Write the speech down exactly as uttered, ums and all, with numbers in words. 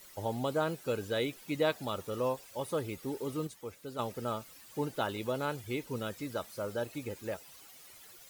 अहमदान करझाईक कित्याक मारतलो असो हेतू अजून स्पश्ट जावंक ना, पूण तालिबानान हे खूनाची जापसालदारकी घेतल्या.